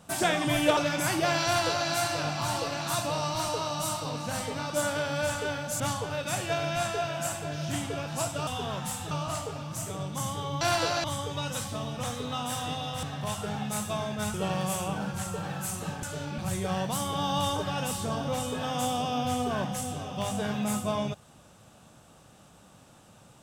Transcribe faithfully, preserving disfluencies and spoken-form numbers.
Seni yalemeye araba Zeynep'e Sahibeye Şile kadar Yaman Ver sarallah Bakın makamellah Yaman Ver sarallah Bakın makamellah